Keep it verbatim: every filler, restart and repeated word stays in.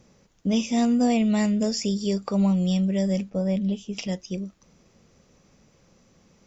Dejando el mando siguió como miembro del Poder Legislativo.